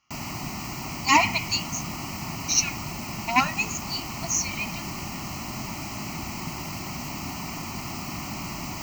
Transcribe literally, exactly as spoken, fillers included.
Diabetics should always keep a syringe of